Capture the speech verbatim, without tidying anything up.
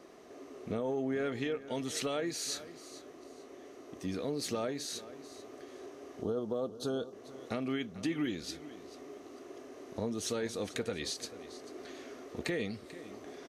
Now we have here on the slice, it is on the slice, we have about uh, one hundred degrees on the slice of catalyst. Okay,